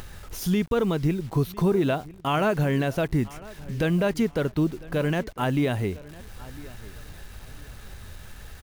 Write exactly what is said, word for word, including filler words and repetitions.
स्लीपरमधील घुसखोरीला आळा घालण्यासाठीच दंडाची तरतूद करण्यात आली आहे.